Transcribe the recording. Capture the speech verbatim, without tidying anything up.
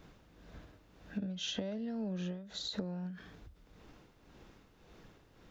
мишеля уже все